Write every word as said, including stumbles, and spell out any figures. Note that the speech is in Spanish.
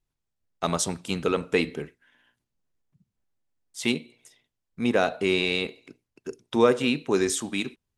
Amazon Kindle and Paper, ¿sí? Mira, eh, tú allí puedes subir.